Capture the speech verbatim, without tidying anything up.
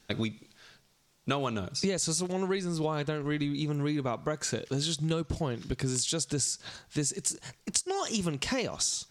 Like we, no one knows. Yeah, so it's one of the reasons why I don't really even read about Brexit. There's just no point because it's just this, this. It's it's not even chaos.